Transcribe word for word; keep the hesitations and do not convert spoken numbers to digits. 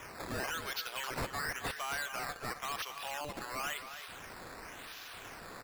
through which the Holy Spirit inspired the Apostle Paul to write